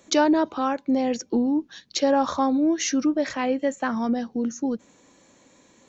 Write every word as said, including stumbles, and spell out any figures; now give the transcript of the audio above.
جانا پارتنرز او چرا خاموش شروع به خرید سهام هول فودز